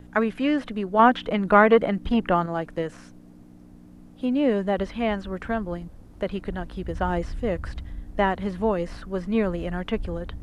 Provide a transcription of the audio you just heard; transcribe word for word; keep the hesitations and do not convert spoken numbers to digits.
I refused to be watched and guarded and peeped on like this. He knew that his hands were trembling, that he could not keep his eyes fixed, that his voice was nearly inarticulate.